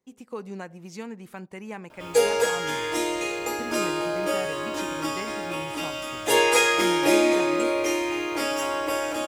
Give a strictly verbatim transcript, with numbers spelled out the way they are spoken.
Politico di una divisione di fanteria meccanizzata prima di diventare vicepresidente di un software.